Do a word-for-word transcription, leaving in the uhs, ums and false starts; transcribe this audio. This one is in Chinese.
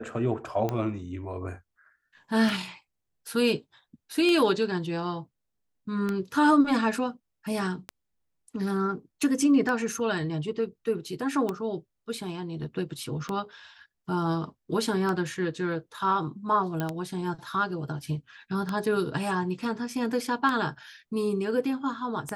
嘲又嘲讽你一波呗。唉，所以所以我就感觉哦，嗯，他后面还说，哎呀，嗯，这个经理倒是说了两句对对不起，但是我说我不想要你的对不起，我说，呃，我想要的是就是他骂我了，我想要他给我道歉，然后他就，哎呀，你看他现在都下班了，你留个电话号码在。